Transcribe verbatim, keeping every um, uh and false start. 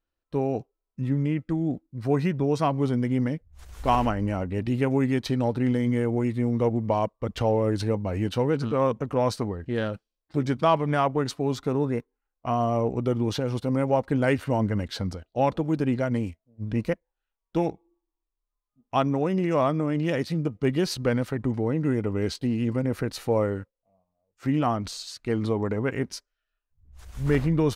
तो you need to, वही दोस्त आपको ज़िंदगी में काम आएंगे आगे, ठीक है, वही की अच्छी नौकरी लेंगे, वही कि उनका कोई बाप अच्छा होगा, किसी का भाई अच्छा होगा अक्रॉस द वर्ल्ड। तो जितना आप अपने आप को एक्सपोज करोगे उधर दूसरे सिस्टम में, वो आपके लाइफ लॉन्ग कनेक्शंस है, और तो कोई तरीका नहीं, ठीक है। तो unknowingly or unknowingly, I think the biggest benefit to going to university, even if it's for freelance skills or whatever, it's making those